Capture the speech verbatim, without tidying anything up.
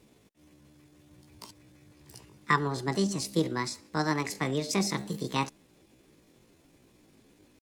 Amb les mateixes firmes poden expedir-se certificats